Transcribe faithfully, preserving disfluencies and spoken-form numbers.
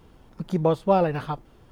เมื่อกี้บอสว่าอะไรนะครับ